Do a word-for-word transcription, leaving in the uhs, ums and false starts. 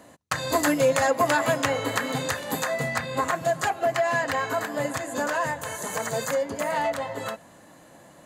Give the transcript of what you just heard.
ومنينا أبو محمد محمد صمدانا الله يزيد زمان محمد زيانا